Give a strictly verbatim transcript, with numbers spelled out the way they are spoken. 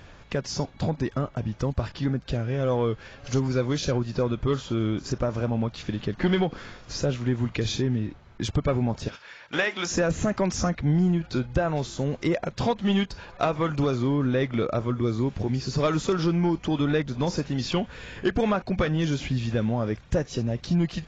quatre cent trente et un habitants par kilomètre carré. Alors euh, je dois vous avouer, cher auditeur de Pulse, euh, c'est pas vraiment moi qui fais les calculs, mais bon, ça je voulais vous le cacher, mais je peux pas vous mentir. L'Aigle, c'est à cinquante-cinq minutes d'Alençon et à trente minutes à vol d'oiseau. L'Aigle à vol d'oiseau, promis, ce sera le seul jeu de mots autour de l'Aigle dans cette émission. Et pour m'accompagner, je suis évidemment avec Tatiana qui ne quitte